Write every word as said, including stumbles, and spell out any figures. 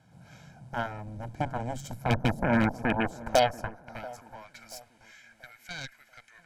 Um, that people used to focus on as the most classic kinds of autism. And in fact, we've come to a